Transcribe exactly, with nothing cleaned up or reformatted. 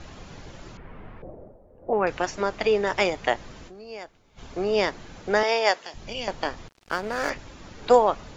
Ой, посмотри на это. Нет, нет, на это, это. Она? То,